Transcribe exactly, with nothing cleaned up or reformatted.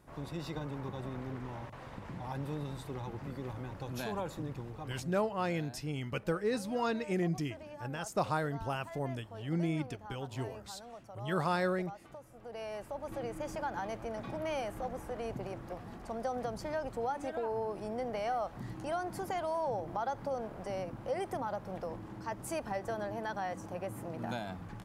세 시간 정도 가지고 있는 뭐 안 좋은 선수들하고 비교를 하면 더 추월할 수 있는 경우가 There's no Ion team, but there is one in Indeed, and that's the hiring platform that you need to build yours. When you're hiring, 마스터스들의 서브 쓰리 세 시간 안에 뛰는 꿈의 서브 쓰리들이 또 점점점 실력이 좋아지고 있는데요. 이런 추세로 마라톤 이제 엘리트 마라톤도 같이 발전을 해 나가야지 되겠습니다. 네.